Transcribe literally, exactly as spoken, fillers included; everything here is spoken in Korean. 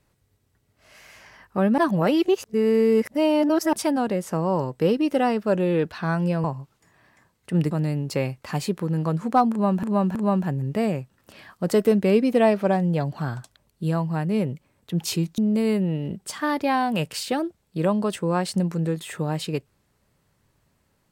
얼마 전 와이비씨 노사 채널에서 베이비 드라이버를 방영 좀 늦어는 이제 다시 보는 건 후반부만 후반 후반 봤는데 어쨌든 베이비 드라이버라는 영화, 이 영화는 좀 질있는 차량 액션 이런 거 좋아하시는 분들도 좋아하시겠.